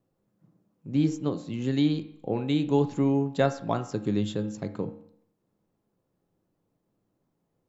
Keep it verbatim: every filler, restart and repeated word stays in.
these notes usually only go through just one circulation cycle